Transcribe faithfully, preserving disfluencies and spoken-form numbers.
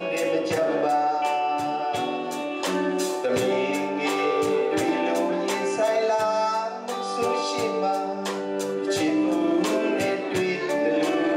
Dia mencabar termingi dilunyi sailang sushi